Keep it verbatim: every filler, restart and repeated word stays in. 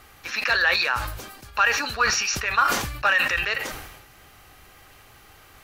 La I A parece un buen sistema para entender